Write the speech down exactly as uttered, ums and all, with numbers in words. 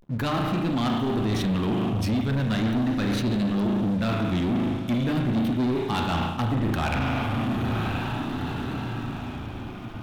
ഗാർഹിക മാർഗോപദേശങ്ങളോ ജീവന നൈപുണ്യ പരിശീലനങ്ങളോ ഉണ്ടാകുകയോ ഇല്ലാതിരിക്കുകയോ ആകാം അതിന്റെ കാരണം.